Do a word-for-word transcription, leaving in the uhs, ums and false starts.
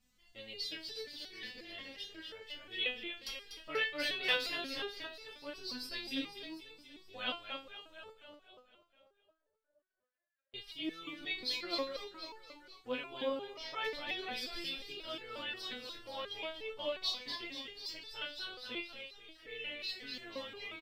And the instructions and instruction video. Alright, alright, so we have some, what does this thing do? Well, well, well, well, well, well, if you make a stroke, what it will try to do is keep the underlying surface elongate while extruding at the same time. So say you create an extrusion elongate